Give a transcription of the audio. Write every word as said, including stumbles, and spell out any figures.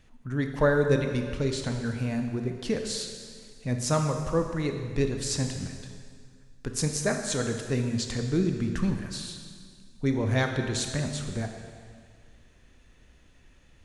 would require that it be placed on your hand with a kiss and some appropriate bit of sentiment. But since that sort of thing is tabooed between us, we will have to dispense with that.